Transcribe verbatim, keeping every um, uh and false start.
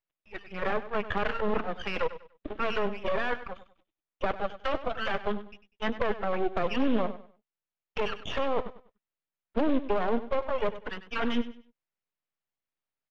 y el liderazgo de Carlos Rosero, uno de los liderazgos que apostó por la Constituyente del noventa y uno, que luchó junto a un poco de expresiones